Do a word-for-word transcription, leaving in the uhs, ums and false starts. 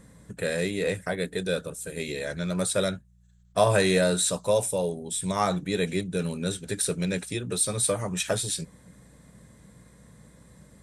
كهي اي حاجه كده ترفيهيه. يعني انا مثلا، اه هي ثقافه وصناعه كبيره جدا والناس بتكسب منها كتير، بس انا الصراحه مش حاسس